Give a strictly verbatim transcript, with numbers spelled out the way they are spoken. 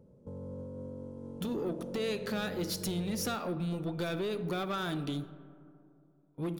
okuteeka ekitiinisa omu bugabe bw'abandi.